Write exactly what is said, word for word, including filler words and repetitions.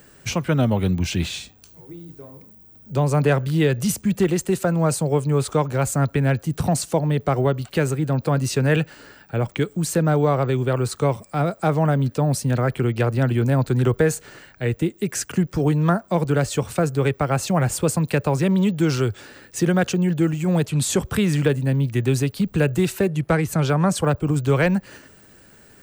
Championnat, Morgane Boucher. Oui, dans... Dans un derby disputé, les Stéphanois sont revenus au score grâce à un pénalty transformé par Wabi Kazri dans le temps additionnel. Alors que Oussem Aouar avait ouvert le score avant la mi-temps, on signalera que le gardien lyonnais Anthony Lopez a été exclu pour une main hors de la surface de réparation à la soixante-quatorzième minute de jeu. Si le match nul de Lyon est une surprise vu la dynamique des deux équipes, la défaite du Paris Saint-Germain sur la pelouse de Rennes